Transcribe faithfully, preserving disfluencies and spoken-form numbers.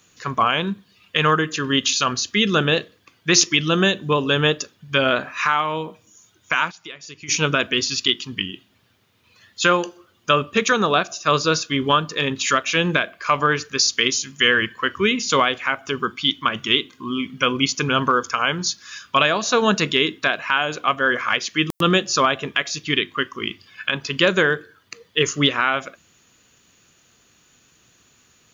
combine in order to reach some speed limit. This speed limit will limit the how fast the execution of that basis gate can be. So the picture on the left tells us we want an instruction that covers the space very quickly, so I have to repeat my gate the least number of times. But I also want a gate that has a very high speed limit so I can execute it quickly. And together, if we have